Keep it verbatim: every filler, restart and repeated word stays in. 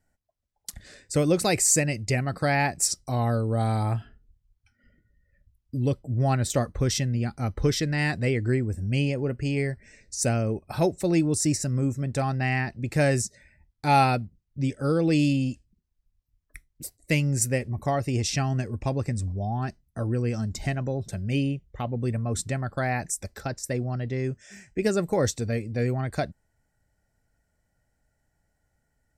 So it looks like Senate Democrats are uh, look want to start pushing the uh, pushing that. They agree with me, it would appear. So hopefully we'll see some movement on that, because uh, the early things that McCarthy has shown that Republicans want are really untenable to me, probably to most Democrats, the cuts they want to do. Because, of course, do they, do they want to cut